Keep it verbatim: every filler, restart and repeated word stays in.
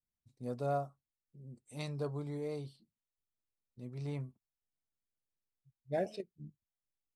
Ya da N W A, ne bileyim. Gerçekten.